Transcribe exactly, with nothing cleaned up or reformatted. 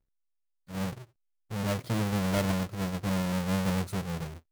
Belki de bunlardan akıllı bir konuyu izlemek zorundayım.